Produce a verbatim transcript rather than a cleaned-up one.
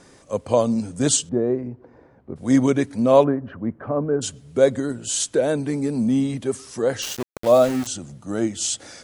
upon this day, but we would acknowledge we come as beggars standing in need of fresh supplies of grace